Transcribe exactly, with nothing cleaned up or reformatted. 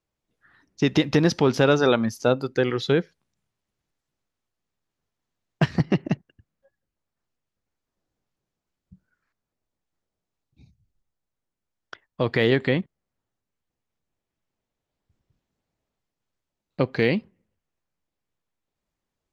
Sí, ti- ¿tienes pulseras de la amistad de Taylor Swift? Ok, ok, ok.